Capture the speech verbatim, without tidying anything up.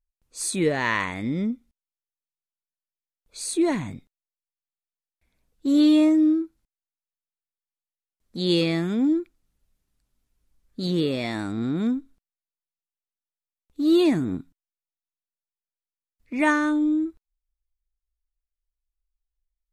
选，炫，应，迎，影，应，让。